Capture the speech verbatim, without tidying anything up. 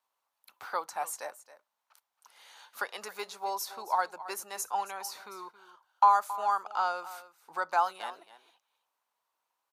protest it. For individuals who are the business owners, who are a form of rebellion,